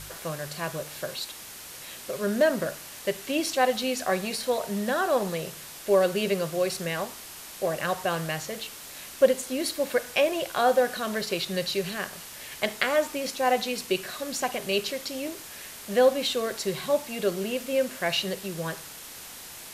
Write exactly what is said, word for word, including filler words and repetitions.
phone or tablet first. But remember that these strategies are useful not only for leaving a voicemail or an outbound message, but it's useful for any other conversation that you have. And as these strategies become second nature to you, they'll be sure to help you to leave the impression that you want